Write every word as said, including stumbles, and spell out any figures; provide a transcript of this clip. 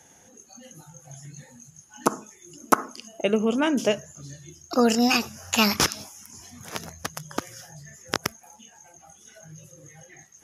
Eluhurna henteu? Urna ka.